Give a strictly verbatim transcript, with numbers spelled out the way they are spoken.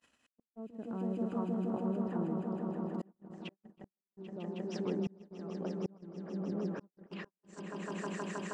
Felt your eyes upon them all the time. Just